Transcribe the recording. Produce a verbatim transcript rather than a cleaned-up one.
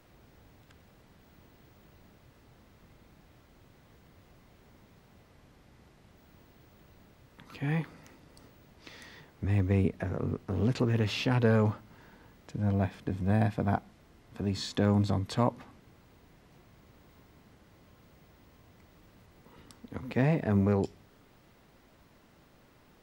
Okay. Maybe a, a little bit of shadow to the left of there for that, for these stones on top. Okay, and we'll